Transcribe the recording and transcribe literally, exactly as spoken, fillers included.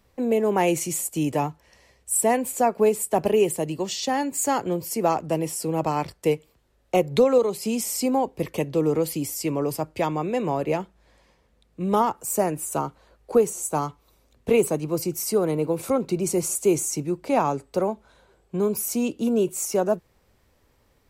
nemmeno mai esistita. Senza questa presa di coscienza non si va da nessuna parte. È dolorosissimo, perché è dolorosissimo, lo sappiamo a memoria, ma senza questa presa di posizione nei confronti di se stessi più che altro non si inizia da